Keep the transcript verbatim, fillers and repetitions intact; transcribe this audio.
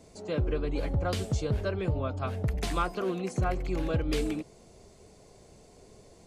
फरवरी अठारह सौ छिहत्तर में हुआ था। मात्र उन्नीस साल की उम्र में